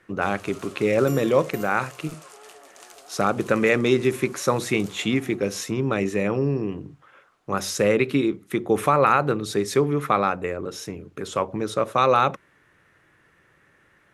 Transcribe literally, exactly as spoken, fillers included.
Dark, porque ela é melhor que Dark, sabe? Também é meio de ficção científica, assim, mas é um, uma série que ficou falada. Não sei se você ouviu falar dela, assim. O pessoal começou a falar